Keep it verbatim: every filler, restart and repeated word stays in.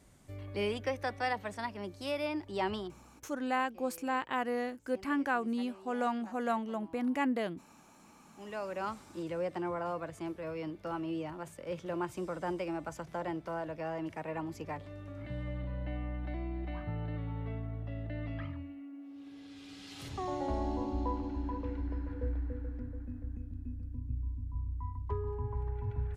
Le dedico esto a todas las personas que me quieren y a mí. फुरला गस्ला आरो गोथां गावनि हलं हलं लंपेन्ट गानदों. Un logro y lo voy a tener guardado para siempre, obvio, en toda mi vida. Es lo más importante que me pasó hasta ahora en todo lo que va de mi carrera musical.